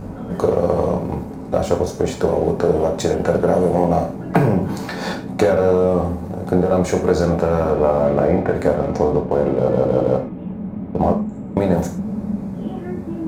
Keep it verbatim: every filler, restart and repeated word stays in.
că așa pot spune și tu, am avut accidentări grave, una chiar când eram și eu prezentă la, la Inter, chiar am fost după el, mine